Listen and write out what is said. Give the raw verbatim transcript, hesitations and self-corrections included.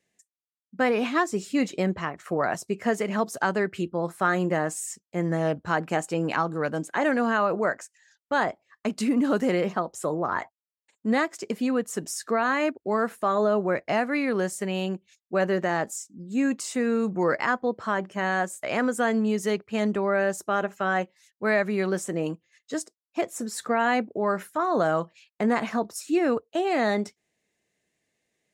But it has a huge impact for us because it helps other people find us in the podcasting algorithms. I don't know how it works, but I do know that it helps a lot. Next, if you would subscribe or follow wherever you're listening, whether that's YouTube or Apple Podcasts, Amazon Music, Pandora, Spotify, wherever you're listening, just hit subscribe or follow, and that helps you. And